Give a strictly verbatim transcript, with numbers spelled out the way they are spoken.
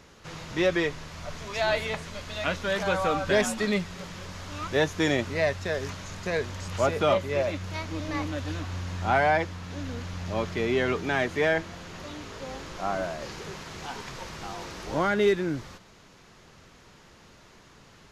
Baby. I show you got something. Destiny. Destiny. Yeah, tell, tell. What's say, up? Yeah. All right. Mm-hmm. Okay, here look nice here. Thank you. All right. One eating.